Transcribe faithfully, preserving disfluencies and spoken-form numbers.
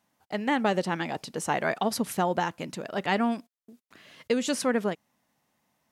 And then by the time I got to Decider, I also fell back into it. Like, I don't, it was just sort of like,